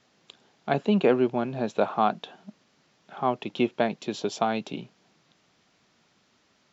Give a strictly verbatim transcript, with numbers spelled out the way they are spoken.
I think everyone has the heart how to give back to society